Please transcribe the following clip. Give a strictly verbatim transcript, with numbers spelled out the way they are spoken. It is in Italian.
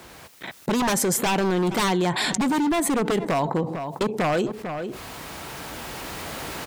Prima sostarono in Italia, dove rimasero per poco, e poi